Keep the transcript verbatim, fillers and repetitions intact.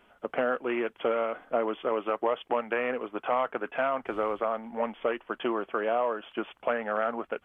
apparently it, uh, I was I was up west one day, and it was the talk of the town because I was on one site for two or three hours just playing around with it.